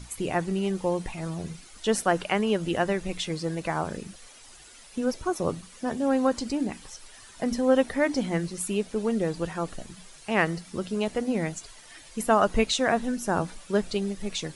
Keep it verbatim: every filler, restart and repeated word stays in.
It's the ebony and gold paneling, just like any of the other pictures in the gallery. He was puzzled, not knowing what to do next, until it occurred to him to see if the windows would help him, and, looking at the nearest, he saw a picture of himself lifting the picture